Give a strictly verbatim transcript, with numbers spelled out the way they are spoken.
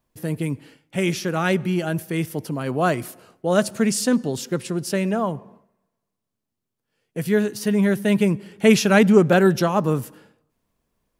thinking, hey, should I be unfaithful to my wife? Well, that's pretty simple. Scripture would say no. If you're sitting here thinking, hey, should I do a better job of